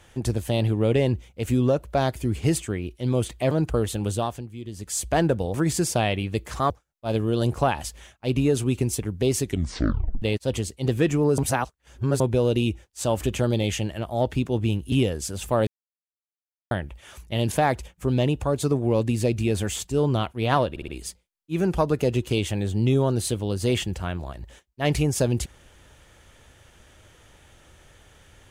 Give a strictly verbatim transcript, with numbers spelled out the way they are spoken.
To the fan who wrote in, if you look back through history, in most every person was often viewed as expendable. Every society, the comp by the ruling class. Ideas we consider basic such as individualism, mobility, self-determination, and all people being eas as far as concerned. And in fact, for many parts of the world, these ideas are still not realities. Even public education is new on the civilization timeline. nineteen seventeen